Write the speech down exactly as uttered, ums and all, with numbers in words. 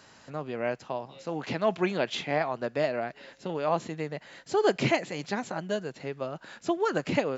cannot be very tall, so we cannot bring a chair on the bed, right? So we all sitting there. So the cats is just under the table. So what the cat will